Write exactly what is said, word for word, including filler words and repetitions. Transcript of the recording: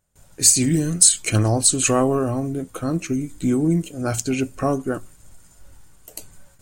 Students can also drive around the country during and after the program.